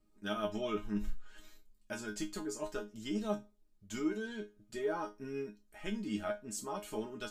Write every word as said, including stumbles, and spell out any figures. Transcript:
Ja, wohl. Also TikTok ist auch da, jeder Dödel, der ein Handy hat, ein Smartphone und das